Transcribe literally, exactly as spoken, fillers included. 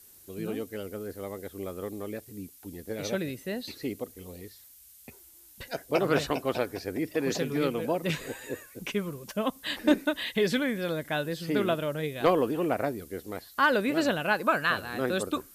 No digo ¿No? yo que el alcalde de Salamanca es un ladrón, no le hace ni puñetera ¿Eso gracia. ¿Le dices? Sí, porque lo es. Bueno, pero son cosas que se dicen en el sentido del humor. Qué bruto. Eso lo dices al alcalde, es sí. un ladrón, oiga. No, lo digo en la radio, que es más... Ah, lo dices bueno, en la radio. Bueno, nada, bueno, no entonces importa. tú...